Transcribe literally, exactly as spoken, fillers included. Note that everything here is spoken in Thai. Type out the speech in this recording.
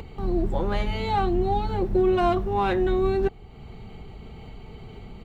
กูก็ไม่ได้อยากโง่แต่กูรักมันนะ